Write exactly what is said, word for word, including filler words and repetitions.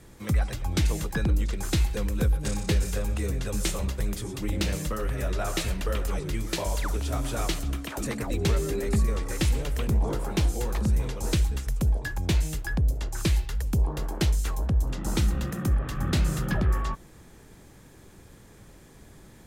Got the told within them, you can them, lift them, bend them, give them something to remember. Hey, allow timber when you fall through the chop shop. Take a deep breath and exhale. Exhale, friend, boyfriend, bored as hell.